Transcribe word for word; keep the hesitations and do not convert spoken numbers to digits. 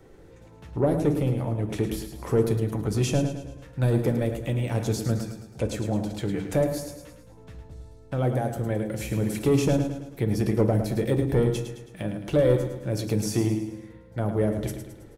Right-clicking on your clips, create a new composition. Now you can make any adjustment that you want to your text. And like that, we made a few modifications. You can easily go back to the edit page and play it. And as you can see, now we have a different